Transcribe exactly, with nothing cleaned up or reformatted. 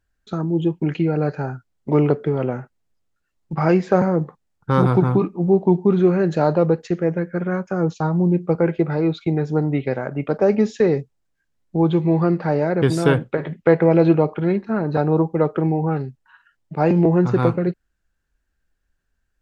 सामू जो फुल्की वाला था, गोलगप्पे वाला, भाई साहब, हाँ वो हाँ हाँ। कुकुर वो कुकुर जो है ज्यादा बच्चे पैदा कर रहा था, सामू ने पकड़ के भाई उसकी नसबंदी करा दी, पता है किससे? वो जो मोहन था यार, अपना किससे? पेट पेट वाला जो डॉक्टर नहीं था, जानवरों का डॉक्टर मोहन, भाई मोहन से हाँ। पकड़